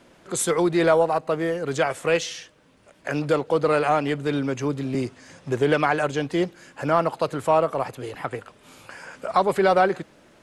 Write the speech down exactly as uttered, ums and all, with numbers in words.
السعودي الى وضعه الطبيعي، رجع فريش، عنده القدره الان يبذل المجهود اللي بذله مع الارجنتين. هنا نقطه الفارق راح تبين حقيقه. اضف الى ذلك